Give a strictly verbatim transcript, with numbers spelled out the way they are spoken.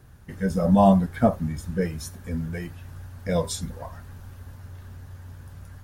It is among the companies based in Lake Elsinore.